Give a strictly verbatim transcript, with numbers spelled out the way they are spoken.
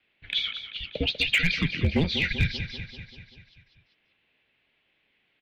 Ce qui constituait sa province sud-est.